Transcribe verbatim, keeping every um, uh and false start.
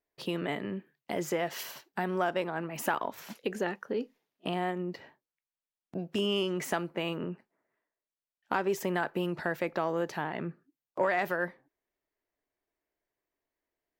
human as if I'm loving on myself. Exactly. And being something, obviously not being perfect all the time or ever.